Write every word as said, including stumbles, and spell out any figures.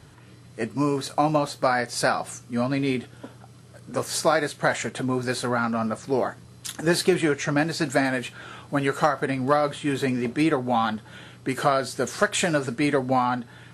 it moves almost by itself. You only need the slightest pressure to move this around on the floor. This gives you a tremendous advantage when you're carpeting rugs using the beater wand, because the friction of the beater wand